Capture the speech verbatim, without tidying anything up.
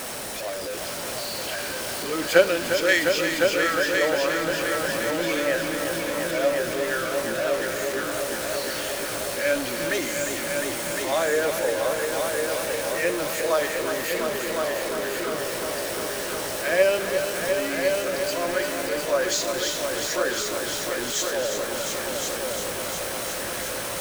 Lieutenant J and me, I F R, in flight and the atomic devices traces installed.